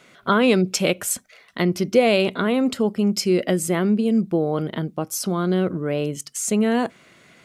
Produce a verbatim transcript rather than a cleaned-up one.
I am Tex, and today I am talking to a Zambian-born and Botswana-raised singer,